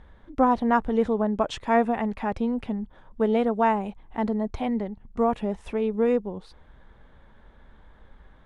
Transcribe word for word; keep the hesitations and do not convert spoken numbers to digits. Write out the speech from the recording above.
brighten up a little when Botchkova and Kartinkin were led away and an attendant brought her three roubles.